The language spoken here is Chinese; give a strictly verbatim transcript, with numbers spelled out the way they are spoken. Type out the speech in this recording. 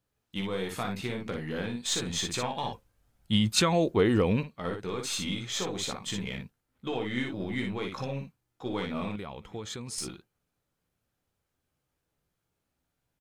因为梵天本人甚是骄傲，以骄为荣而得其受享之年，落于五蕴未空，故未能了脱生死。